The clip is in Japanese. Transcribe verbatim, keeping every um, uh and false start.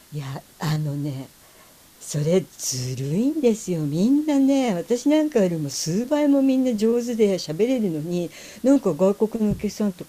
いや、あのね、それずるいんですよ。みんなね、私なんかよりも数倍もみんな上手で喋れるのに、なんか外国のお客さんと